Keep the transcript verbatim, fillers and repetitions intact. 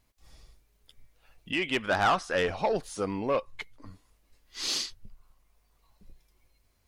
You give the house a wholesome look.